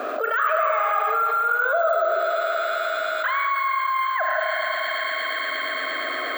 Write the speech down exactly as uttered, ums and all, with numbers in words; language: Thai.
กูได้แล้ว